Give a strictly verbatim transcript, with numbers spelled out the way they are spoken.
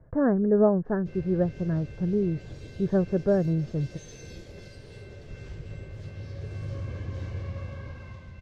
time, Laurent fancied he recognized Camille. He felt a burning sense of